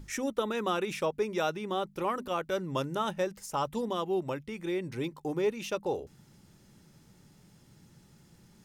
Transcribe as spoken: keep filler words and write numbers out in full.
શું તમે મારી શોપિંગ યાદીમાં ત્રણ carton Manna health sathu maavu multigrain drink ઉમેરી શકો?